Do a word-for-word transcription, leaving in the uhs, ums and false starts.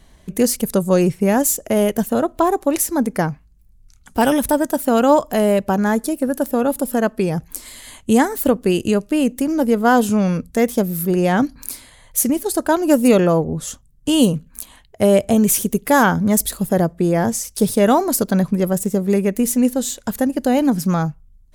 βελτίωση και αυτοβοήθειας, ε, τα θεωρώ πάρα πολύ σημαντικά. Παρ' όλα αυτά δεν τα θεωρώ ε, πανάκια και δεν τα θεωρώ αυτοθεραπεία. Οι άνθρωποι οι οποίοι τείνουν να διαβάζουν τέτοια βιβλία, συνήθως το κάνουν για δύο λόγους. Ή ε, ενισχυτικά μιας ψυχοθεραπείας, και χαιρόμαστε όταν έχουμε διαβάσει τέτοια βιβλία, γιατί συνήθως αυτά είναι και το έναυσμα